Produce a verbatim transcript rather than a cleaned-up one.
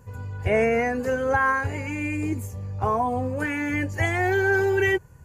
and the lights all went out.